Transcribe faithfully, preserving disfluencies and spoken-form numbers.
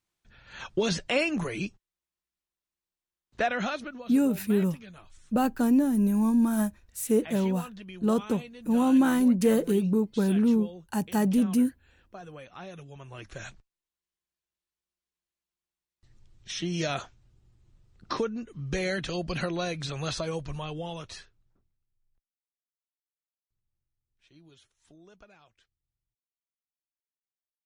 was angry that her husband wasn't romantic enough. Bákan náà ni wọ́n máa ṣe ẹ̀wà lọ́tọ̀, wọ́n máa ń jẹ ègbò pẹ̀lú ata dídín. By the way, I had a woman like that. She uh, couldn't bear to open her legs unless I opened my wallet. She was flipping out.